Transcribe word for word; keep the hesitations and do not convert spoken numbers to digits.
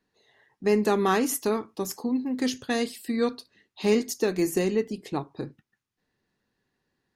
Wenn der Meister das Kundengespräch führt, hält der Geselle die Klappe.